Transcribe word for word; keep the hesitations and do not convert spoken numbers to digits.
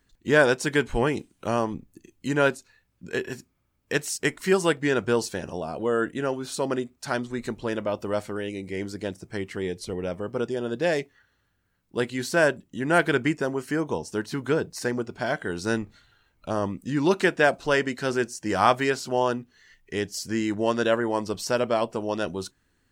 Yeah, that's a good point. Um, you know, it's it, it's it feels like being a Bills fan a lot, where, you know, so many times we complain about the refereeing in games against the Patriots or whatever, but at the end of the day, like you said, you're not going to beat them with field goals. They're too good. Same with the Packers. And um, you look at that play because it's the obvious one. It's the one that everyone's upset about, the one that was